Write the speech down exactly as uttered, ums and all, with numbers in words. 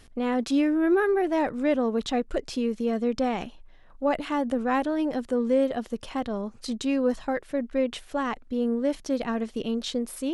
Now do you remember that riddle which I put to you the other day? What had the rattling of the lid of the kettle to do with Hartford Bridge Flat being lifted out of the ancient sea?